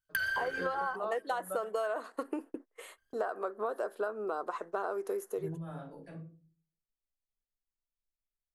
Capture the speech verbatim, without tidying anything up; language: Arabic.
ايوه نطلع الصندارة. لا، مجموعة افلام بحبها قوي توي ستوري دي. هما وكان